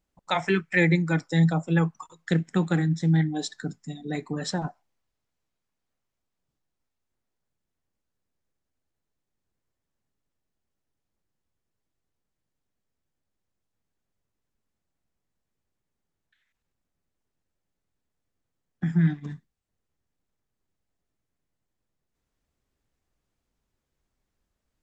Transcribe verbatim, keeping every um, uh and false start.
काफी लोग ट्रेडिंग करते हैं, काफी लोग क्रिप्टो करेंसी में इन्वेस्ट करते हैं, लाइक वैसा। हम्म।